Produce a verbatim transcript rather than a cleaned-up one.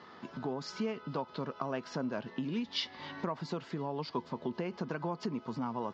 Gost je doktor Aleksandar Ilić, profesor Filološkog fakulteta, dragoceni poznavalac